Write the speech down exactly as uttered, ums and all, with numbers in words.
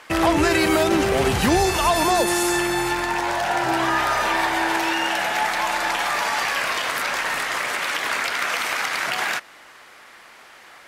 Anne Rimmen og Jon Almaas.